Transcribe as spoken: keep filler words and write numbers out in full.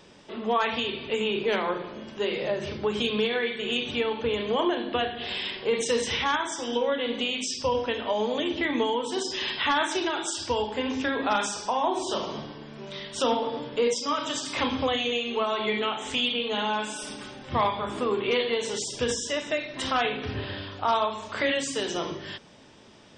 Why he, he you know, the, uh, well, he married the Ethiopian woman, but it says, has the Lord indeed spoken only through Moses? Has he not spoken through us also? So it's not just complaining, well, you're not feeding us proper food. It is a specific type of criticism.